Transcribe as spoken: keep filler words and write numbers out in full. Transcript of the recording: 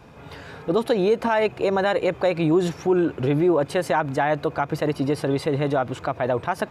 तो दोस्तों ये था एक एम आधार ऐप का एक यूज़फुल रिव्यू। अच्छे से आप जाए तो काफ़ी सारी चीज़ें सर्विसेज है जो आप उसका फ़ायदा उठा सकते हैं।